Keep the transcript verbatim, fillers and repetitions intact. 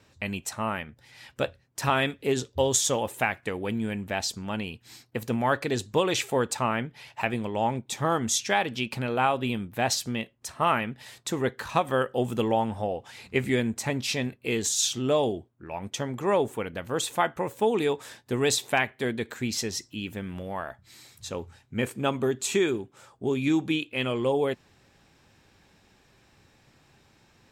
any time. But time is also a factor when you invest money. If the market is bullish for a time, having a long-term strategy can allow the investment time to recover over the long haul. If your intention is slow, long-term growth with a diversified portfolio, the risk factor decreases even more. So myth number two, will you be in a lower